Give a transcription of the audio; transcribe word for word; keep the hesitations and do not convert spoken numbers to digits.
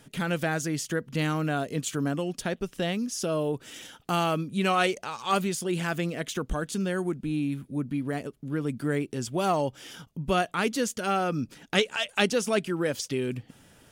kind of as a stripped down uh, instrumental type of thing. So, um, you know, I obviously having extra parts in there would be would be re- really great as well. But I just um, I, I I just like your riffs, dude.